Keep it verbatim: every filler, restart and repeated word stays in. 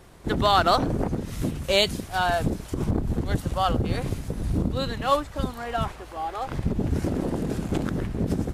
the bottle. It's, uh, where's the bottle here? Blew the nose cone right off the bottle.